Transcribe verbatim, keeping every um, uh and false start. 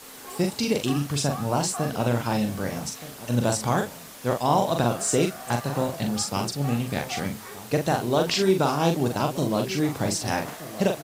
fifty to eighty percent less than other high-end brands. And the best part? They're all about safe, ethical, and responsible manufacturing. Get that luxury vibe without the luxury price tag. Hit up